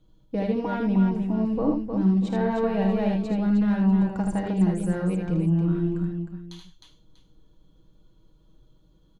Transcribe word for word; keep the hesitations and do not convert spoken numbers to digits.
Yali mwami mufumbo nga mukyala we yali ayitibwa Nnaalongo Kasalina Zaawedde Muwanga.